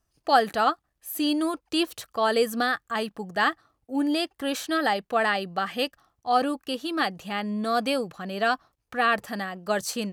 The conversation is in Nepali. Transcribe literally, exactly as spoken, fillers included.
एकपल्ट सिनु टिफ्ट कलेजमा आइपुग्दा उनले कृष्णलाई पढाइबाहेक अरू केहीमा ध्यान नदेऊ भनेर प्रार्थना गर्छिन्।